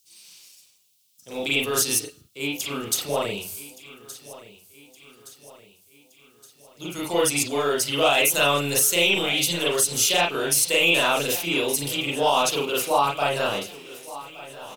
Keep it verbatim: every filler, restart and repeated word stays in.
And we'll be in verses eight through twenty. Luke records these words. He writes, "Now in the same region there were some shepherds staying out in the fields and keeping watch over their flock by night.